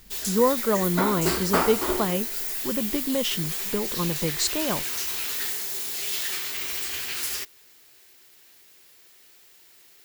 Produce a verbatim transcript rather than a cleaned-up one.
Your Girl and Mine is a big play with a big mission built on a big scale.